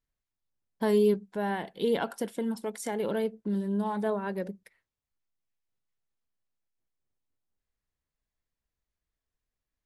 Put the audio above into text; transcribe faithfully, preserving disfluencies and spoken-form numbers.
طيب آه، ايه اكتر فيلم اتفرجتي عليه قريب من النوع ده وعجبك؟